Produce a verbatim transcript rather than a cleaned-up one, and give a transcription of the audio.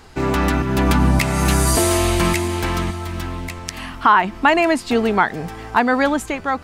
Hi, my name is Julie Martin. I'm a real estate broker